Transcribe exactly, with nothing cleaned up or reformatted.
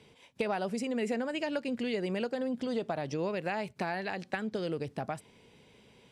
que va a la oficina y me dice, no me digas lo que incluye, dime lo que no incluye para yo, ¿verdad?, estar al tanto de lo que está pasando.